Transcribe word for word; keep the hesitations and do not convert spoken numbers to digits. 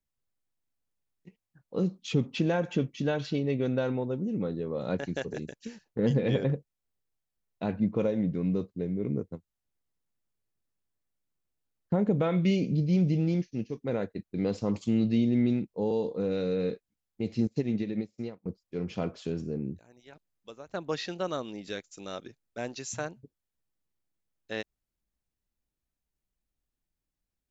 O çöpçüler çöpçüler şeyine gönderme olabilir mi acaba Erkin Koray'ın? Bilmiyorum. Erkin Koray mıydı onu da hatırlamıyorum da tam. Kanka ben bir gideyim dinleyeyim şunu çok merak ettim. Ya Samsunlu Değilim'in o e, metinsel incelemesini yapmak istiyorum şarkı sözlerinin. Yani yap. Zaten başından anlayacaksın abi. Bence sen